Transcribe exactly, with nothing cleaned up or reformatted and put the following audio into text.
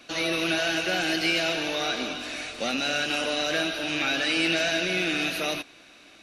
آخرنا بادي الرأي وما نرى لكم علينا من فضل